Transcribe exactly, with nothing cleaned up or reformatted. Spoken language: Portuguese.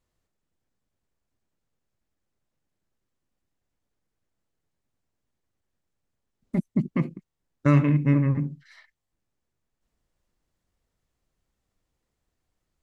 Uhum, uhum.